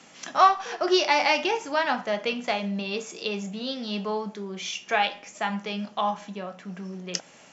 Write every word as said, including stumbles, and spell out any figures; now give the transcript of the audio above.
oh okay I I guess one of the things I miss is being able to strike something off your to do list